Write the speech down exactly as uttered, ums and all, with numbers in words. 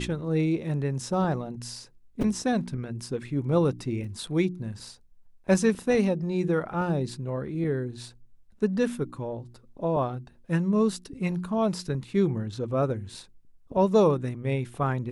patiently and in silence, in sentiments of humility and sweetness, as if they had neither eyes nor ears, the difficult, odd, and most inconstant humors of others, although they may find